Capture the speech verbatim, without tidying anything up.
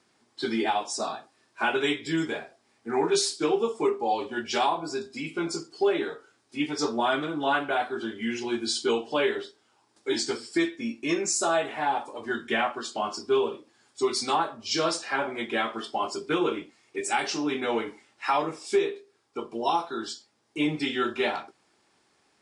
to the outside. How do they do that? In order to spill the football, your job as a defensive player, defensive linemen and linebackers are usually the spill players, is to fit the inside half of your gap responsibility. So it's not just having a gap responsibility, it's actually knowing how to fit the blockers into your gap.